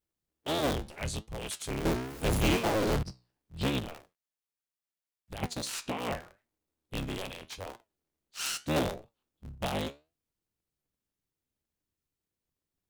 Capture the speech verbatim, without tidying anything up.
old as opposed to the old Gino. That's a star in the N H L. Still, by